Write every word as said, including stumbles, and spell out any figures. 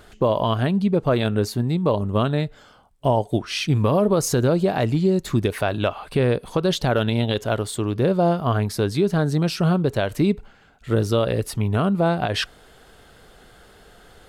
با آهنگی به پایان رسوندیم با عنوان آغوش، این بار با صدای علی توده فلاح که خودش ترانه این قطعه رو سروده و آهنگسازی و تنظیمش رو هم به ترتیب رضا اطمینان و اشک